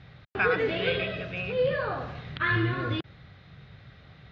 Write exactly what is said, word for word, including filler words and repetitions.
Fascinating to me. I know.